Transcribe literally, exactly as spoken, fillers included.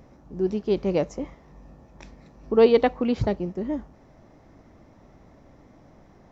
দুদিকে এঁটে গেছে। পুরোই এটা খুলিস না কিন্তু, হ্যাঁ।